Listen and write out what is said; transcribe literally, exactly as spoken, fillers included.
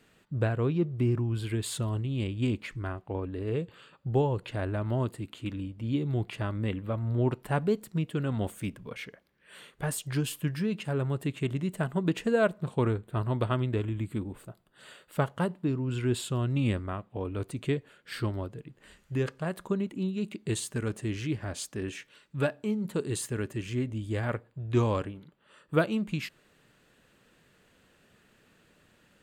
برای بروز رسانی یک مقاله با کلمات کلیدی مکمل و مرتبط میتونه مفید باشه. پس جستجوی کلمات کلیدی تنها به چه درد میخوره؟ تنها به همین دلیلی که گفتم، فقط به روز رسانی مقالاتی که شما دارید. دقت کنید این یک استراتژی هستش و این تا استراتژی دیگر داریم و این پیش